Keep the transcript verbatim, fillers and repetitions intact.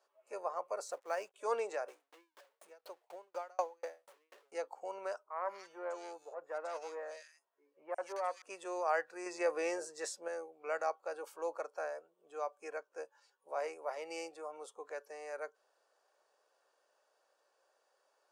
कि वहाँ पर सप्लाई क्यों नहीं जा रही। या तो खून गाढ़ा हो गया है, या खून में आर्म जो है वो बहुत ज़्यादा हो गया है, या जो आपकी जो आर्टरीज या वेन्स जिसमें ब्लड आपका जो फ्लो करता है, जो आपकी रक्त वाहि वाहिनी जो हम उसको कहते हैं, या रक्त